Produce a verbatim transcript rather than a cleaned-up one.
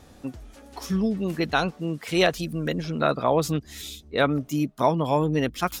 klugen, Gedanken, kreativen Menschen da draußen, ähm, die brauchen doch auch irgendwie eine Plattform.